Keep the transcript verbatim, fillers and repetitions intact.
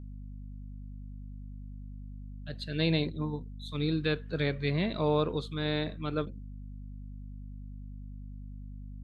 अच्छा, नहीं नहीं, वो सुनील दत्त रहते हैं और उसमें मतलब